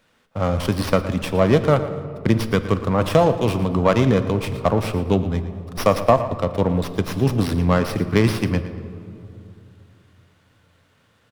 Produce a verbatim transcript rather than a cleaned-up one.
шестьдесят три человека. В принципе, это только начало, тоже мы говорили, это очень хороший, удобный состав, по которому спецслужбы, занимаясь репрессиями,